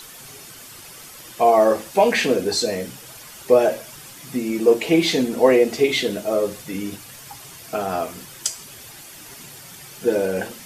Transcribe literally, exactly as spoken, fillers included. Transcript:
are functionally the same, but the location orientation of the um, the